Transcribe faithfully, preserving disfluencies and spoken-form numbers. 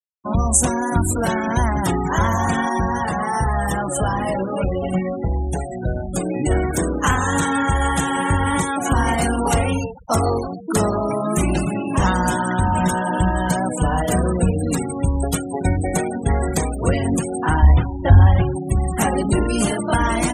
As I fly, I'll fly away. I'll fly away, oh glory, I'll fly away. When I die, hallelujah, by